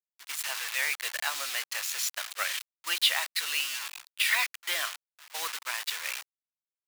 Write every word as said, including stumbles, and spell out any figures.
These have a very good alma mater system, right, which actually track down all the graduates